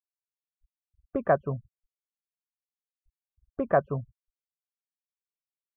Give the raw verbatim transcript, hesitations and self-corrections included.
Pikachu, Pikachu.